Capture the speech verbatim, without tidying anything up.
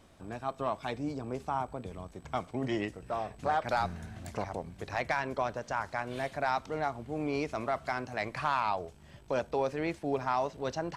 นะครับสำหรับใครที่ยังไม่ทราบก็เดี๋ยวรอติดตามพรุ่งนี้ถูกต้องครับครับนะครับผมปิดท้ายกันก่อนจะจากกันนะครับเรื่องราวของพรุ่งนี้สำหรับการแถลงข่าวเปิดตัวซีรีส์ Full House เวอร์ชัน